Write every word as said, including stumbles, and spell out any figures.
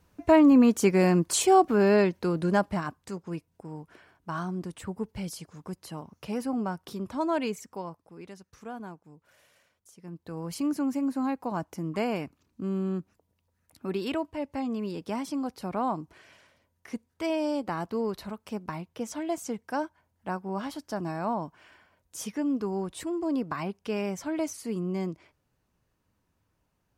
팔님이 지금 취업을 또 눈앞에 앞두고 있고 마음도 조급해지고 그쵸? 계속 막 긴 터널이 있을 것 같고 이래서 불안하고 지금 또 싱숭생숭할 것 같은데 음, 우리 일오팔팔님이 얘기하신 것처럼 그때 나도 저렇게 맑게 설렜을까? 라고 하셨잖아요. 지금도 충분히 맑게 설렐 수 있는